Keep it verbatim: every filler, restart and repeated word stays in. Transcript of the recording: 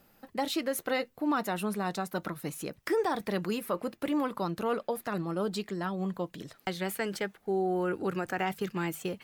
dar și despre cum ați ajuns la această profesie. Când ar trebui făcut primul control oftalmologic la un copil? Aș vrea să încep cu următoarea afirmație.